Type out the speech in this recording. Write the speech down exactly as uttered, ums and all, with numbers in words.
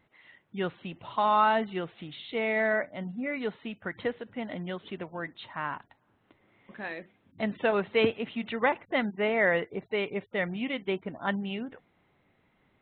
You'll see pause, you'll see share, and here you'll see participant, and you'll see the word chat. Okay. And so if they, if you direct them there, if they, if they're muted, they can unmute,